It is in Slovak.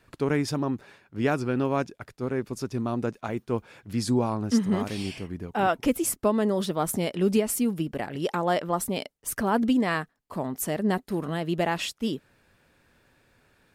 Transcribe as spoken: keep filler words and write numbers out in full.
ktorej sa mám viac venovať a ktorej v podstate mám dať aj to vizuálne stvárenie mm-hmm. toho videoklipu. Keď si spomenul, že vlastne ľudia si ju vybrali, ale vlastne skladby na koncert, na turné vyberáš ty.